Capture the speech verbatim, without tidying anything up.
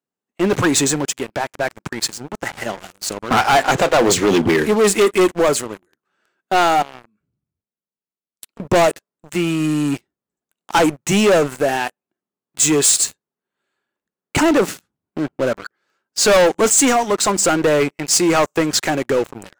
in the preseason, which again, back to back the preseason. What the hell, Evan Silver? I, I thought that was really weird. It was it, it was really weird. Um, but the idea of that just kind of whatever. So let's see how it looks on Sunday and see how things kind of go from there.